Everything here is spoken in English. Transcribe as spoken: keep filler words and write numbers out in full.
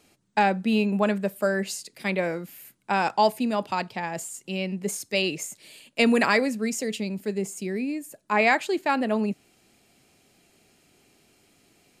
uh, being one of the first kind of uh, all-female podcasts in the space. And when I was researching for this series, I actually found that only